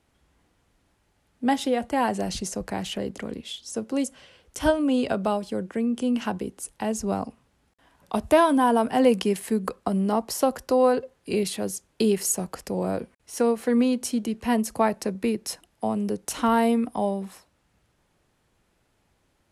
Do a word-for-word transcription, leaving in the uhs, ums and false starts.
Mesélj a teázási szokásaidról is. So please tell me about your drinking habits as well. A tea nálam eléggé függ a napszaktól és az évszaktól. So for me, tea depends quite a bit on the time of